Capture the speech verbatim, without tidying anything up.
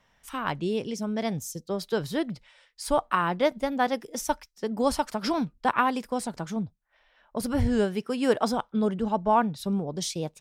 ferdig liksom renset og støvsugd, så er det den der sakte, gå-sakte-aksjon. Det er litt gå-sakte-aksjon. Og så behøver vi ikke å gjøre, altså når du har barn, så må det skje